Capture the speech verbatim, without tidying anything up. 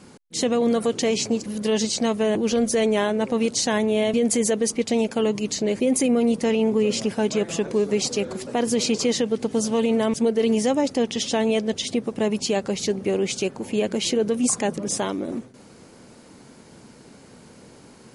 Trzeba unowocześnić, wdrożyć nowe urządzenia, napowietrzanie, więcej zabezpieczeń ekologicznych, więcej monitoringu, jeśli chodzi o przepływy ścieków. Bardzo się cieszę, bo to pozwoli nam zmodernizować to oczyszczalnie, jednocześnie poprawić jakość odbioru ścieków i jakość środowiska tym samym.